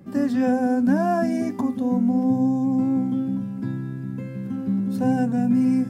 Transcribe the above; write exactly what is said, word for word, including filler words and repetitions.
手じゃないことも相模